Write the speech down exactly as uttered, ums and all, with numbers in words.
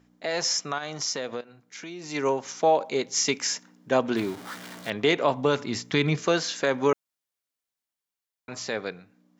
S nine seven three zero four eight six W and date of birth is twenty-first February two thousand seven.